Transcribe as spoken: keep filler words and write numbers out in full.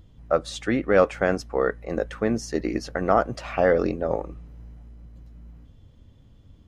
of street rail transport in the Twin Cities are not entirely known.